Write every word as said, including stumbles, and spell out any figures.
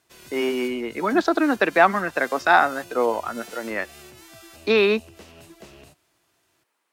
Y, y bueno, nosotros nos trepeamos nuestra cosa a nuestro, a nuestro nivel. Y